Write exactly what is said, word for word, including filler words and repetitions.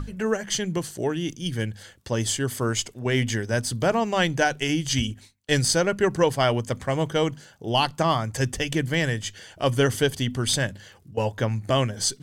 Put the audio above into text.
direction before you even place your first wager. That's bet online dot a g, and set up your profile with the promo code LOCKEDON to take advantage of their fifty percent welcome bonus.